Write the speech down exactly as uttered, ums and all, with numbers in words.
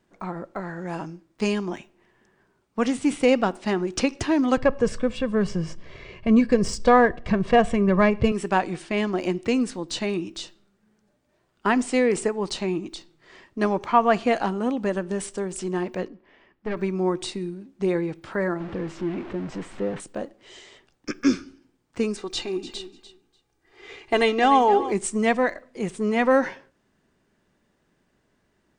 our, our um, family. What does he say about the family? Take time to look up the scripture verses, and you can start confessing the right things about your family, and things will change. I'm serious, it will change. Now, we'll probably hit a little bit of this Thursday night, but there'll be more to the area of prayer on Thursday night than just this, but things will change. And I know, and I know it's never, it's never